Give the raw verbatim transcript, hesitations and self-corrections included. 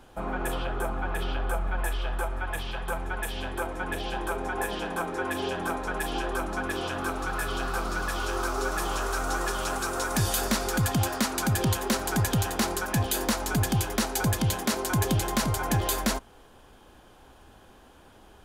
Definition, definition, definition, definition, definition, definition, definition, definition, definition, definition, definition,